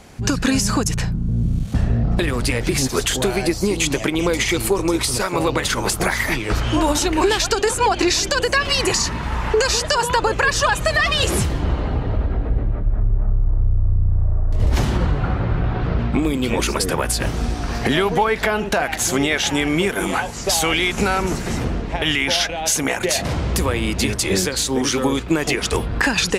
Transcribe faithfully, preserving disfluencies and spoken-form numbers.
Что происходит? Люди описывают, что видят нечто, принимающее форму их самого большого страха. Боже мой, на что ты смотришь? Что ты там видишь? Да что с тобой? Прошу, остановись! Мы не можем оставаться. Любой контакт с внешним миром сулит нам лишь смерть. Твои дети заслуживают надежду. Каждая